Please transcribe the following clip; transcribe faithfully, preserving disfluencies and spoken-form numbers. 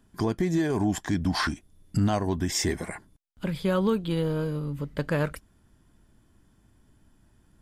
Энциклопедия русской души. Народы Севера. Археология, вот такая археология.